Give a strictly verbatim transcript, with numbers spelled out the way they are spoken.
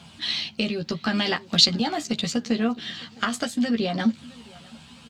ir YouTube kanale. O šiandieną svečiuose turiu Astą Sidabrienę.